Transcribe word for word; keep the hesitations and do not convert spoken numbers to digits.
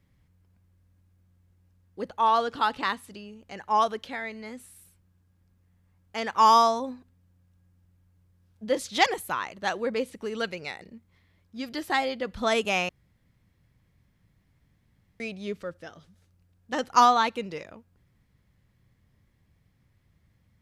with all the caucasity and all the caringness and all this genocide that we're basically living in. You've decided to play games. Read you for filth. That's all I can do.